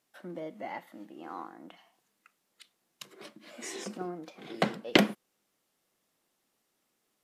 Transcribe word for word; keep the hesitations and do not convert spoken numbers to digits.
from Bed Bath and Beyond. This is going to be a